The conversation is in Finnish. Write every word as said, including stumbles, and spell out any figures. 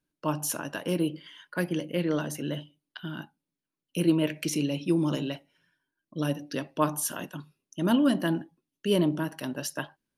patsaita eri, kaikille erilaisille ää, erimerkkisille jumalille laitettuja patsaita. Ja mä luen tämän pienen pätkän tästä